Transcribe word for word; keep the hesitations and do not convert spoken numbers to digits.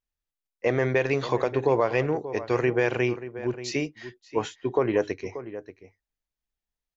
Hemen berdin jokatuko bagenu etorri berri gutxi poztuko lirateke.